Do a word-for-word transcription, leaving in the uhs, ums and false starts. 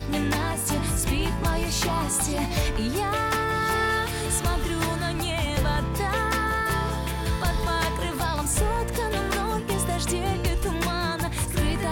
Ненастье, спит мое счастье, и я смотрю на небо там, под покрывалом сотканным вновь без дождей и тумана.